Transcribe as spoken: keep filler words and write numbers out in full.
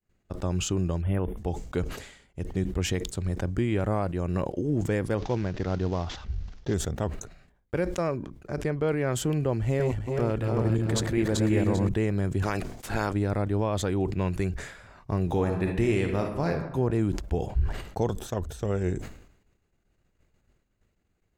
om Sund om Help och ett nytt projekt som heter Byaradion. Ove, välkommen till Radio Vasa. Tusen tack. Berätta att i en början Sund om Help, det har varit mycket skriverier om det, men vi har inte här via Radio Vasa gjort någonting angående det. Vad, vad går det ut på? Kort sagt så är